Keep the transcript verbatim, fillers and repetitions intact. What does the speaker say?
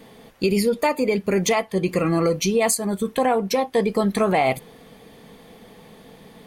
I risultati del progetto di cronologia sono tuttora oggetto di controversie.